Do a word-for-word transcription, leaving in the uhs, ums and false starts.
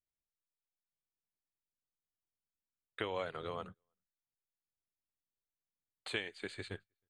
Qué bueno, qué bueno. Sí, sí, sí, sí.